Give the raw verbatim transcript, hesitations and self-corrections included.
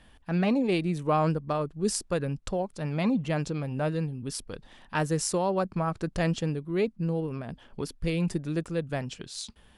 And many ladies round about whispered and talked, and many gentlemen nodded and whispered, as they saw what marked attention the great nobleman was paying to the little adventuress.